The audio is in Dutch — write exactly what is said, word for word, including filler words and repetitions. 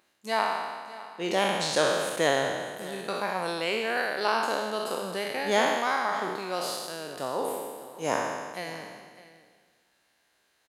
Ja. Wil je daar eens over vertellen? Dus ik ook aan de leder laten om dat te ontdekken. Ja. Maar, maar goed, die was uh, doof. Ja. En